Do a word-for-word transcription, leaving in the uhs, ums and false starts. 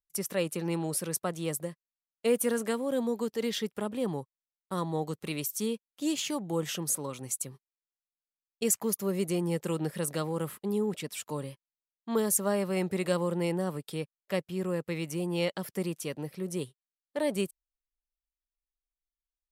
строительный мусор из подъезда. Эти разговоры могут решить проблему, а могут привести к еще большим сложностям. Искусство ведения трудных разговоров не учат в школе. Мы осваиваем переговорные навыки, копируя поведение авторитетных людей. Родители